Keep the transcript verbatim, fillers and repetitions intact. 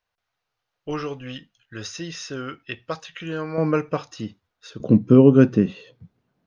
Aujourd'hui, le C I C E est particulièrement mal parti, ce qu'on peut regretter.